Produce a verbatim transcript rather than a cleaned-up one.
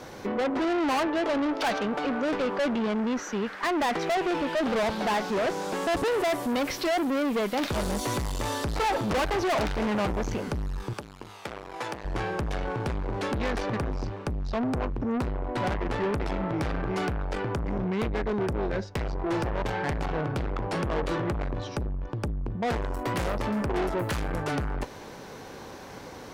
They did not get any cutting if they take a D N V seat, and that's why they took a drop that year, hoping that next year they will get an M S. So what is your opinion on the same? Yes, it is somewhat true that if you are taking D N V, you may get a little less exposure of hands-on, undoubtedly that is true. But there are some pros of D N V.